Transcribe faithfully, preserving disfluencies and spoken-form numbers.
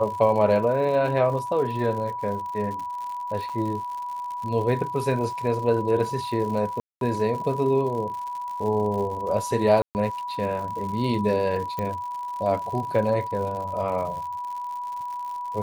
O pau amarelo é a real nostalgia, né, cara? Porque acho que noventa por cento das crianças brasileiras assistiram, né? Tanto o desenho quanto do, o, a seriado, né? Que tinha Emília, tinha a Cuca, né? Que era a,